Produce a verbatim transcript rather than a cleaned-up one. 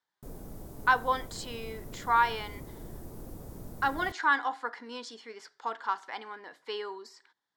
I want to try and I want to try and offer a community through this podcast for anyone that feels